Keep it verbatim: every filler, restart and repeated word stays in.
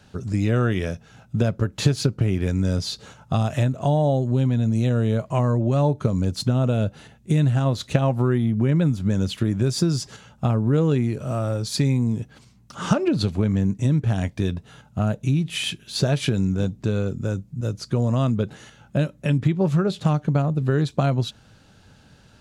the area that participate in this, uh, and all women in the area are welcome. It's not a in-house Calvary women's ministry. This is uh, really uh, seeing hundreds of women impacted uh, each session that uh, that that's going on. But and, and people have heard us talk about the various Bibles.